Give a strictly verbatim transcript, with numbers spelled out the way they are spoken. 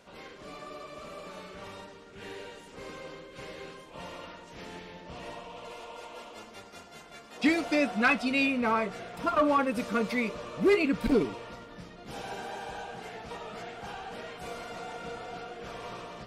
June fifth, nineteen eighty-nine, Taiwan is a country. Winnie the Pooh.